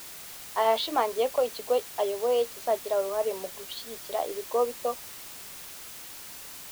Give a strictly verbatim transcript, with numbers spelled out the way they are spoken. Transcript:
Aha yashimangiye ko ikigo ayoboye kizagira uruhare mu gushyigikira ibigo bito